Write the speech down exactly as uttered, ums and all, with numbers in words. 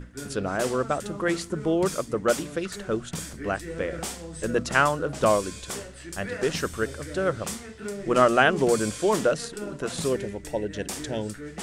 Fritz and I were about to grace the board of the ruddy-faced host of the Black Bear in the town of Darlington and bishopric of Durham, when our landlord informed us, with a sort of apologetic tone,